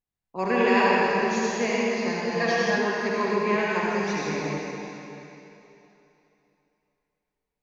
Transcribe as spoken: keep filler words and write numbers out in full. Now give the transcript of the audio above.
Horrela, erretu zuten, santutasuna lortzeko bidean jartzen ziren.